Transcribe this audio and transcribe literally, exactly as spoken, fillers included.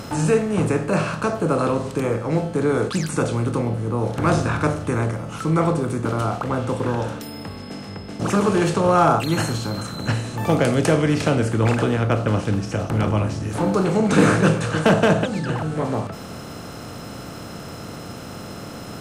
事前に絶対測ってただろうって思ってるキッズたちもいると思うんだけど、マジで測ってないから。そんなこと言いついたらお前のところ、そういうこと言う人はイエスしちゃいますからね。今回無茶ぶりしたんですけど本当に測ってませんでした。裏話です。本当に本当に測ってます。まあまあ